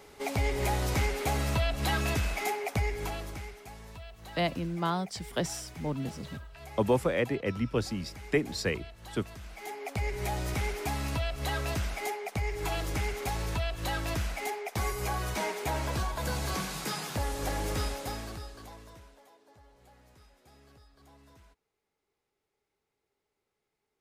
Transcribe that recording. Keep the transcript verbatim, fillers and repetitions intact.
Er en meget tilfreds Morten Messerschmidt. Og hvorfor er det, at lige præcis den sag... Så